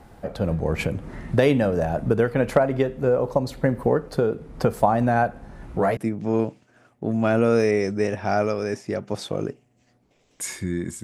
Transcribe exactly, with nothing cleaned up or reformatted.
to an abortion. They know that, but they're going to try to get the Oklahoma Supreme Court to, to find that right. Tipo un malo de, del Halo decía pozole. Sí, sí.